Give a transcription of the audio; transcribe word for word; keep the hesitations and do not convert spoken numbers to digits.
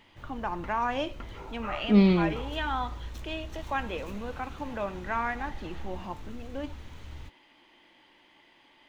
không đòn roi ấy. Nhưng mà em ừ. thấy uh, cái cái quan điểm nuôi con không đòn roi nó chỉ phù hợp với những đứa